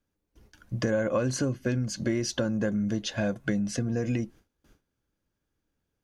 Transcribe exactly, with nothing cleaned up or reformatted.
There are also films based on them which have been similarly